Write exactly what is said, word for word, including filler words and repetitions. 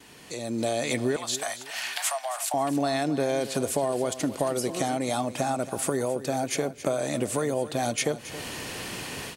in, uh, in real estate. From our farmland uh, to the far western part of the county, Allentown, up to Freehold Township, uh, into Freehold Township.